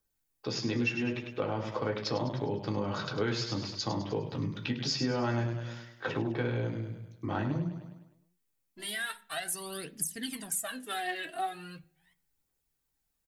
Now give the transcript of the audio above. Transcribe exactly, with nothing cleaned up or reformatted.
Das sind immer schwierig, darauf korrekt zu antworten oder auch tröstend zu antworten. Gibt es hier eine kluge ähm, Meinung? Naja, also das finde ich interessant, weil ähm,